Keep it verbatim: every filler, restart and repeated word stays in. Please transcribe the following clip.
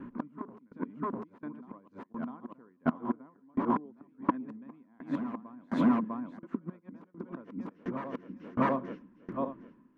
enterprises were not carried out without cruelty and in many acts of violence. The presence of